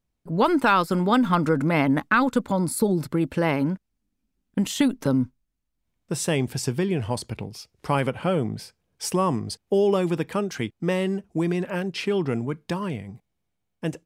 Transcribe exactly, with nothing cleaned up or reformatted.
one thousand one hundred men out upon Salisbury Plain and shoot them. The same for civilian hospitals, private homes, slums, all over the country. Men, women and children were dying. And